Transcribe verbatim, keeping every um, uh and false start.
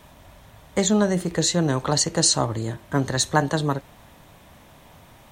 És una edificació neoclàssica sòbria, amb tres plantes marcades.